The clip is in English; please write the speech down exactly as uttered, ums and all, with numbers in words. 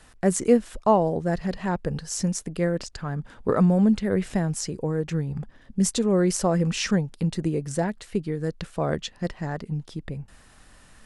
as if all that had happened since the garret time were a momentary fancy or a dream. Mister Lorry saw him shrink into the exact figure that Defarge had had in keeping.